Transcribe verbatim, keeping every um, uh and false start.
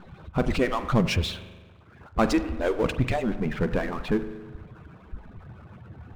I became unconscious. I didn't know what became of me for a day or two.